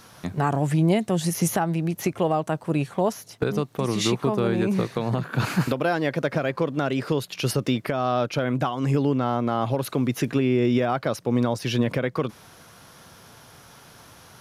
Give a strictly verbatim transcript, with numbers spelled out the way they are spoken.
Na rovine? To, že si sám vybicykloval takú rýchlosť? Bez odporu vzduchu to ide celkom ľahko. Dobre, a nejaká taká rekordná rýchlosť, čo sa týka, čo ja viem, downhillu na, na horskom bicykli je aká? Spomínal si, že nejaký rekord?